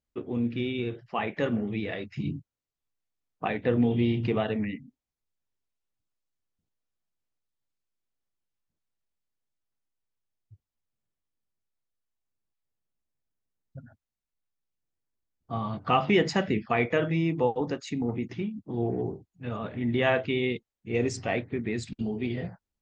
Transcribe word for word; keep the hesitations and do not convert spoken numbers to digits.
तो उनकी fighter movie आई थी। फाइटर मूवी के बारे में। हाँ, काफी अच्छा थी। फाइटर भी बहुत अच्छी मूवी थी वो। अ, इंडिया के एयर स्ट्राइक पे बेस्ड मूवी है।